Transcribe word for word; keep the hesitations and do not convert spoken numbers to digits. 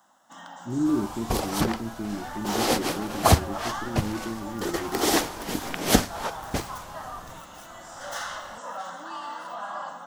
Mundu guztiak errealitatean zuen azken bost urteetan erregistroa egitea baino gehiago.